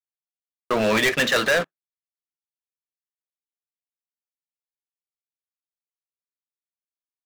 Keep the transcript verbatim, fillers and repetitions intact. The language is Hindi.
तो मूवी देखने चलते हैं।